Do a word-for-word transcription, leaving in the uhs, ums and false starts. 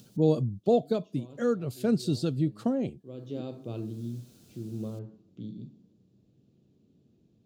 will bulk up the air defenses of Ukraine.